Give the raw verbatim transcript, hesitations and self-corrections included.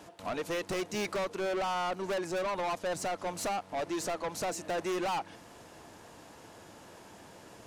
En effet, Tahiti contre la Nouvelle-Zélande, on va faire ça comme ça, on va dire ça comme ça, c'est-à-dire là.